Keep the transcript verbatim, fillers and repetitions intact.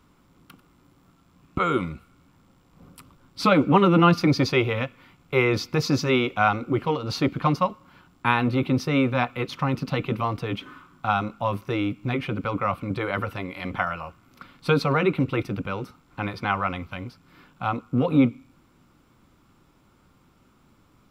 Boom. So one of the nice things you see here is this is the, um, we call it the super console, and you can see that it's trying to take advantage um, of the nature of the build graph and do everything in parallel. So it's already completed the build, and it's now running things. Um, what you